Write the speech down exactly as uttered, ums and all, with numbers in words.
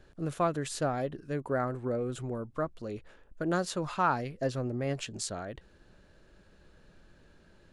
On the farther side, the ground rose more abruptly, but not so high as on the mansion side.